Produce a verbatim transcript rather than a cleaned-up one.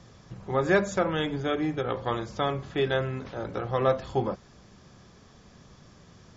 وضعیت سرمایه‌گذاری در افغانستان فعلا در حالت خوب است.